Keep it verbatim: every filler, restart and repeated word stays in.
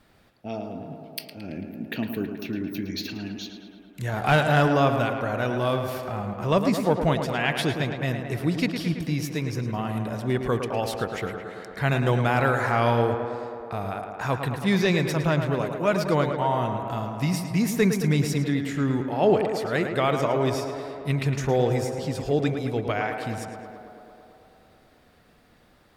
um, uh, comfort through through these times. Yeah, I, I love that, Brad. I love um, I love these four points, and I actually think, man, if we could keep these things in mind as we approach all Scripture, kind of no matter how uh, how confusing, and sometimes we're like, what is going on? Um, these these things to me seem to be true always, right? God is always in control. He's he's holding evil back. He's